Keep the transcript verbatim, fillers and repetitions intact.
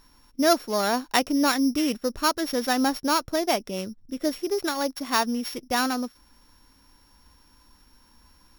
"No, Flora, I cannot indeed, for papa says I must not play that game, because he does not like to have me sit down on the